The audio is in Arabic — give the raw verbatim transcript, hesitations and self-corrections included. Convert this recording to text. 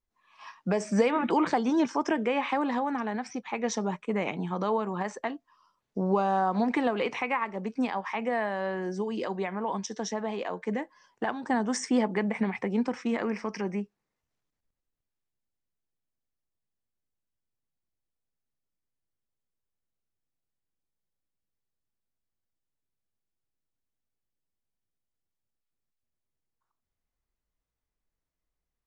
بس زي ما بتقول، خليني الفترة الجاية احاول اهون على نفسي بحاجة شبه كده، يعني هدور وهسأل. وممكن لو لقيت حاجة عجبتني او حاجة ذوقي، او بيعملوا أنشطة شبهي او كده، لا ممكن ادوس فيها بجد. احنا محتاجين ترفيه قوي الفترة دي.